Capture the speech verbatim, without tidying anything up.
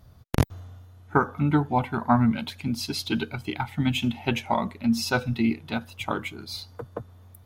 Her underwater armament consisted of the aforementioned Hedgehog and seventy depth charges.